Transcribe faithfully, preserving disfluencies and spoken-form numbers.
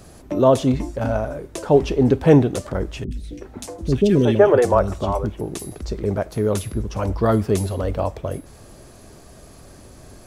largely uh, culture-independent approaches. So generally, generally microbiology, people, particularly in bacteriology, people try and grow things on agar plate.